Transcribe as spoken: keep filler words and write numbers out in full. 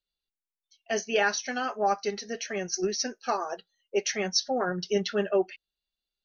As the astronaut walked into the translucent pod, it transformed into an opaque